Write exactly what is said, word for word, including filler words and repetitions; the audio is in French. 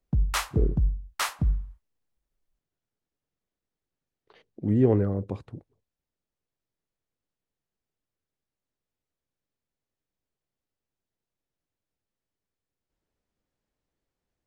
Oui, on est un partout.